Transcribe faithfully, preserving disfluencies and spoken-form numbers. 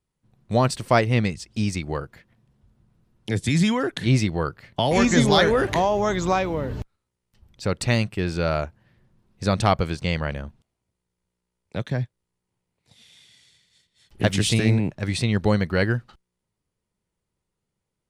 wants to fight him, it's easy work. It's easy work? Easy work. All work easy is light work? work? All work is light work. So Tank is uh, he's on top of his game right now. Okay. Have you seen Have you seen your boy McGregor?